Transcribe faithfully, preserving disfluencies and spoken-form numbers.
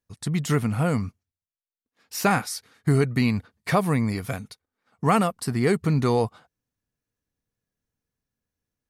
to be driven home. Sass, who had been covering the event, ran up to the open door